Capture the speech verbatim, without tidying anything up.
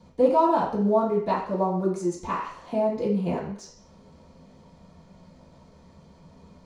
They got up and wandered back along Wiggs's path, hand in hand.